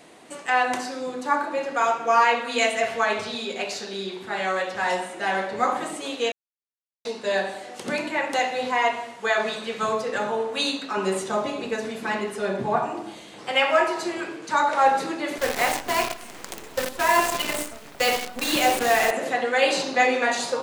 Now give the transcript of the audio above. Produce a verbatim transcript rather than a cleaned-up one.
Um, to talk a bit about why we as F Y G actually prioritize direct democracy. The spring camp that we had, where we devoted a whole week on this topic because we find it so important. And I wanted to talk about two different aspects. The first is that we as a, as a federation very much support